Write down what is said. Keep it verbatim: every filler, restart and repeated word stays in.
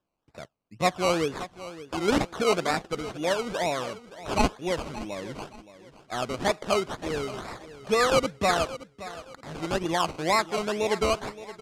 Buffalo is elite quarterback, but his lows are trustworthy lows. Uh, the head coach is good, but he maybe lost the locker room a little bit.